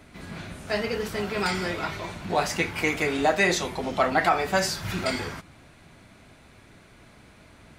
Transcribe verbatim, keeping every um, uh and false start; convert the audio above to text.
Parece que te están quemando debajo. Buah, es que, que, que dilate eso, como para una cabeza es flipante.